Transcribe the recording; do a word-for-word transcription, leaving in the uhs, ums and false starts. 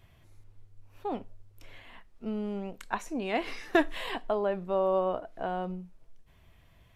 Hm. Mm, asi nie, lebo um,